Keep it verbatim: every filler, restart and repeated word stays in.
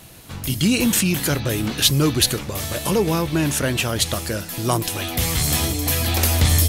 Die D M vier karbyn is nou beskikbaar by alle Wildman franchise takke landwyd.